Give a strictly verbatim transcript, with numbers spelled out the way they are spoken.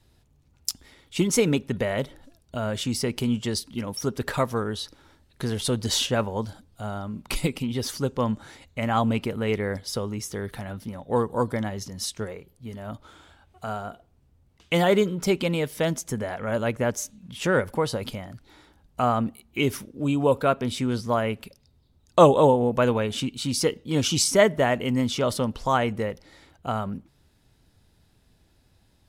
She didn't say make the bed. Uh, she said, can you just, you know, flip the covers because they're so disheveled. Um, can, can you just flip them and I'll make it later. So at least they're kind of, you know, or, organized and straight, you know. Uh, and I didn't take any offense to that, right? Like that's, sure, of course I can. Um, if we woke up and she was like, oh, oh, oh, by the way, she, she said, you know, she said that and then she also implied that, um,